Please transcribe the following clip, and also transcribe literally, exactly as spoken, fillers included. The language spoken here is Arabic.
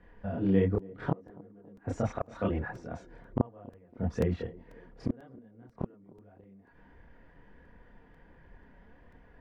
اللي يقول حساس خلاص خلينا حساس ما ابغى اغير نفسي اي شيء. بس ما دام الناس كلهم بيقولوا علي